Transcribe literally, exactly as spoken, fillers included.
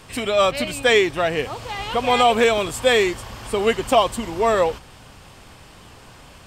to the uh, to the stage right here. Okay, okay. Come on over here on the stage so we can talk to the world.